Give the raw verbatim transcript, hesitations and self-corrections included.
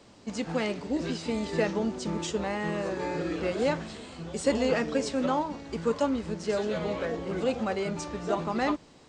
Du point groupe, il fait, il fait un bon petit bout de chemin euh, derrière. Et c'est impressionnant. Et pourtant, il veut dire, oui, bon, ben, il est vrai que moi, elle est un petit peu dedans quand même.